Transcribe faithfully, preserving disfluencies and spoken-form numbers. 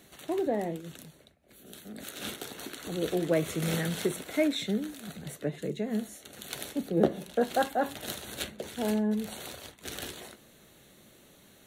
holiday. And we're all waiting in anticipation, especially Jess. And